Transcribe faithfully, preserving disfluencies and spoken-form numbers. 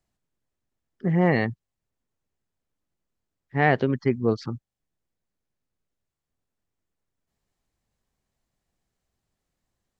হ্যাঁ, হ্যাঁ, তুমি ঠিক বলছো।